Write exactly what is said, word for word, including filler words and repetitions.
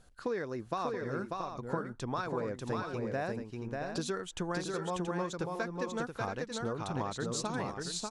Clearly, Wagner, according to my way of thinking that, deserves to rank among the most effective narcotics known to modern science.